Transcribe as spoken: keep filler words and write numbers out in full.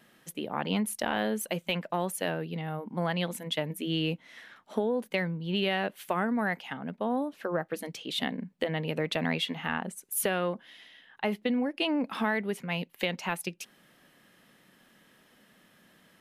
the audience does. I think also, you know, millennials and Gen Z hold their media far more accountable for representation than any other generation has. So I've been working hard with my fantastic team